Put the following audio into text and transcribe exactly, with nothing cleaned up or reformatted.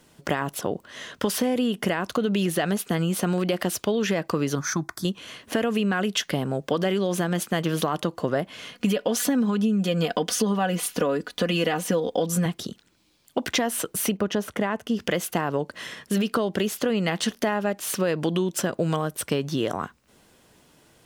prácou. Po sérii krátkodobých zamestnaní sa mu vďaka spolužiakovi zo Šupky, Ferovi Maličkému, podarilo zamestnať v Zlatokove, kde osem hodín denne obsluhovali stroj, ktorý razil odznaky. Občas si počas krátkych prestávok zvykol pri stroji načrtávať svoje budúce umelecké diela.